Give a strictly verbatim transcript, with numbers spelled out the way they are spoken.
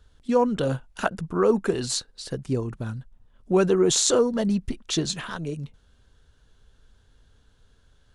"Yonder, at the broker's," said the old man, "where there are so many pictures hanging."